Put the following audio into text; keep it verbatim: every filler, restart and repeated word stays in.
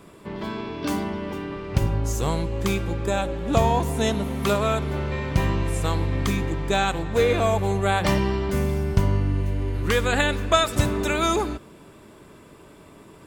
Some people got lost in the flood. Some people got away all right. The river had busted through.